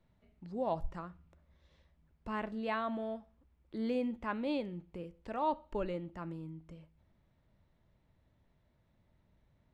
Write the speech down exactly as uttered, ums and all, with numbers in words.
vuota. Parliamo lentamente, troppo lentamente.